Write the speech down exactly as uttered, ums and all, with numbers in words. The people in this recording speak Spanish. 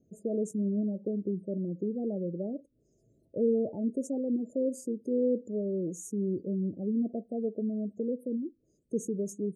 sociales ni una cuenta informativa, la verdad. Eh, antes a lo mejor sí que, pues, si en, había un apartado como en el teléfono, que si desde